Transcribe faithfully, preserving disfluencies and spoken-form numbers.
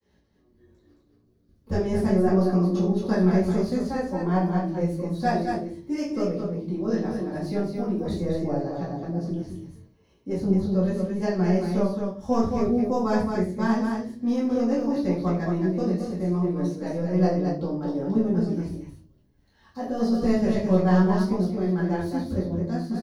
También saludamos con mucho gusto al maestro César Omar Márquez González, director ejecutivo de la Fundación Universidad de Guadalajara. Y es un gusto recibir al maestro Jorge Hugo Vázquez Valls, miembro del Consejo Académico del Sistema Universitario de la Delantón Mayor. Muy buenos días. A todos ustedes les recordamos que nos pueden mandar sus preguntas,